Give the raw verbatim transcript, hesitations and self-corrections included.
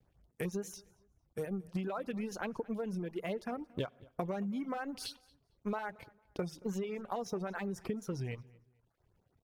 es ist, ähm, die Leute, die es angucken würden, sind nur die Eltern, ja. aber niemand mag das sehen, außer sein eigenes Kind zu sehen.